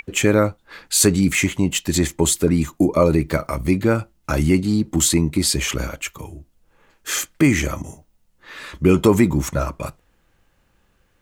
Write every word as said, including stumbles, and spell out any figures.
Večera sedí všichni čtyři v postelích u Alrika a Viga a jedí pusinky se šlehačkou. V pyžamu. Byl to Vigův nápad.